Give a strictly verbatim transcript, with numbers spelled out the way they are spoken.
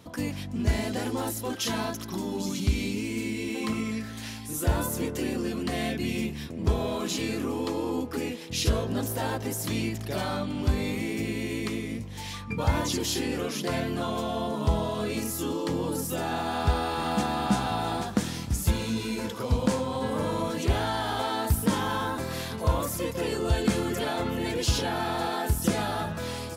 Не дарма спочатку їх засвітили в небі Божі руки, щоб нам стати свідками, бачивши рожденного Ісуса. Зірко ясна освітила людям небі щастя,